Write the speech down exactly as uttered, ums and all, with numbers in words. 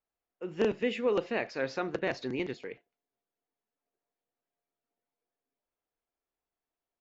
The visual effects are some of the best in the industry.